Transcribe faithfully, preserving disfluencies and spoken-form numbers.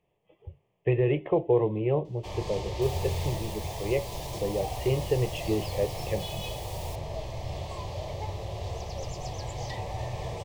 Federico Borromeo musste bei der Durchsetzung dieses Projekts über Jahrzehnte mit Schwierigkeiten kämpfen.